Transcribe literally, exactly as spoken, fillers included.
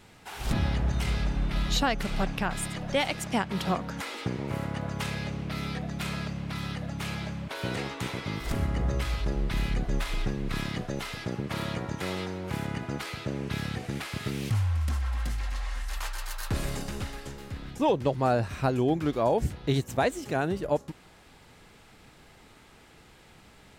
Schalke Podcast, der Expertentalk. So, nochmal Hallo und Glück auf. Jetzt weiß ich gar nicht, ob